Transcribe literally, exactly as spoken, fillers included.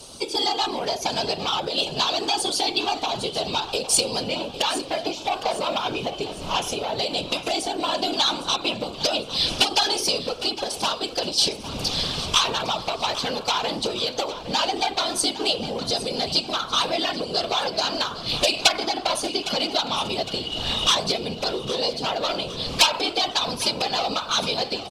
જિલ્લાના મોડાસા નગરમાં આવેલી નાલંદા સોસાયટીમાં તાજેતરમાં એક શિવ મંદિરની પ્રાણ પ્રતિષ્ઠા કરવામાં આવી હતી. આ શિવાલયને વિપરેશ્વર મહાદેવ નામ આપી ભક્તોએ પોતાની શિવ ભક્તિ પ્રસ્થાપિત કરી છે. આ નામ આપવા પાછળનું કારણ જોઈએ તો નાલંદા ટાઉનશીપની મૂળ જમીન નજીકમાં આવેલા ડુંગરવાડ ગામના એક પાટીદાર પાસેથી ખરીદવામાં આવી હતી. આ જમીન પર ઉભેલા ઝાડવાને કાપી ત્યાં ટાઉનશીપ બનાવવામાં આવી હતી.